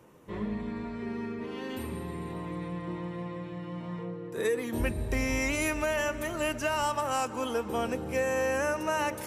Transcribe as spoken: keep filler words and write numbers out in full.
तेरी मिट्टी में मिल जावा गुल बन के मैं